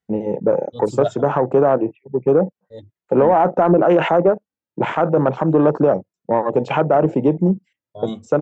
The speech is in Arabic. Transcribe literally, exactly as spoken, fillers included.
يعني ب- كورسات كورسات سباحة. سباحة وكده على اليوتيوب وكده. مم. فاللي هو قعدت اعمل اي حاجة لحد ما الحمد لله طلعت، وما كانش حد عارف يجيبني. مم. بس